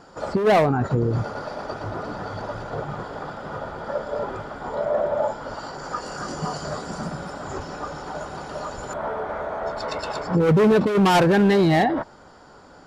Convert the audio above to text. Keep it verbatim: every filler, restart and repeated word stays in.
सीधा होना चाहिए। बॉडी में कोई मार्जिन नहीं है।